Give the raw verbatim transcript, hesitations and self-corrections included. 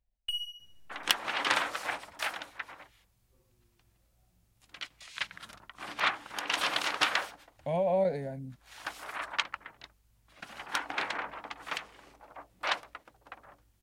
اه اه يعني.